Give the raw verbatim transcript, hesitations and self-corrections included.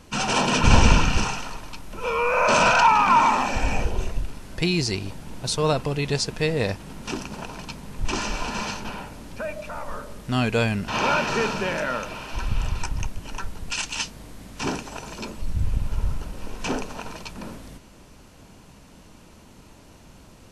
Peasy. I saw that body disappear. Take cover. No, don't. That's it there.